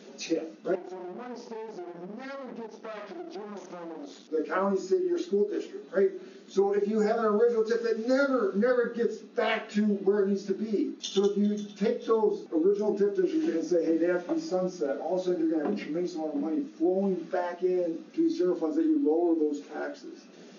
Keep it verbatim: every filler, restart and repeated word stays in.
tip. Right? So in most states, it never gets back to the general fund of the county, city, or school district. Right? So if you have an original tip, that never, never gets back to where it needs to be. So if you take those original tip districts and say, hey, they have to be sunset, all of a sudden you're going to have a tremendous amount of money flowing back in to these general funds that you lower those taxes.